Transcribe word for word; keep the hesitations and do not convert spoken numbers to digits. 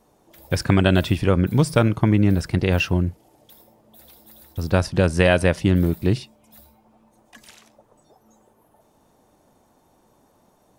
Das kann man dann natürlich wieder mit Mustern kombinieren, das kennt ihr ja schon. Also da ist wieder sehr, sehr viel möglich.